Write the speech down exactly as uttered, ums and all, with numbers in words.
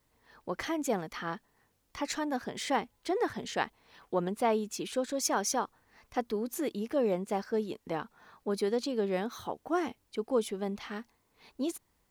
我看见了他，他穿得很帅，真的很帅。我们在一起说说笑笑，他独自一个人在喝饮料。我觉得这个人好怪，就过去问他：你